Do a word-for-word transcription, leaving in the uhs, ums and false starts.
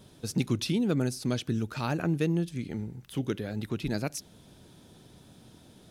Das Nikotin, wenn man es zum Beispiel lokal anwendet, wie im Zuge der Nikotinersatz,